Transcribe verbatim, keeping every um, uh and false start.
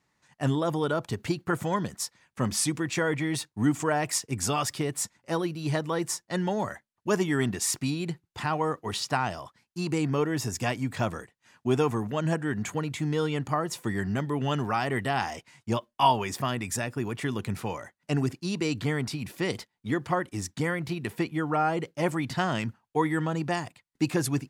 And level it up to peak performance from superchargers, roof racks, exhaust kits, L E D headlights, and more. Whether you're into speed, power, or style, eBay Motors has got you covered. With over one hundred twenty-two million parts for your number one ride or die, you'll always find exactly what you're looking for. And with eBay Guaranteed Fit, your part is guaranteed to fit your ride every time or your money back. Because with